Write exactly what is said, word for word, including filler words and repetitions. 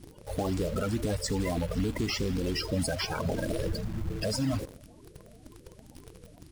hogy a gravitációjának a lökéséből és húzásában ered. Ezen a